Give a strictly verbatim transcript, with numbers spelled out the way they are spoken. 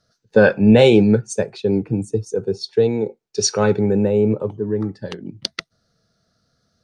The name section consists of a string describing the name of the ringtone.